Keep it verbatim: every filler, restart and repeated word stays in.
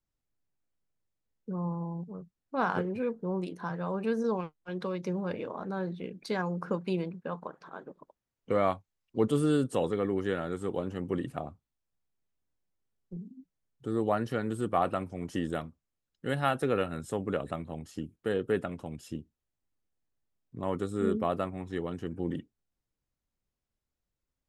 哦，我对啊，你就是不用理他就好。我觉得这种人都一定会有啊，那你就既然无可避免，就不要管他就好。对啊，我就是走这个路线啊，就是完全不理他，嗯，就是完全就是把他当空气这样，因为他这个人很受不了当空气，被被当空气，然后我就是把嗯他当空气，完全不理。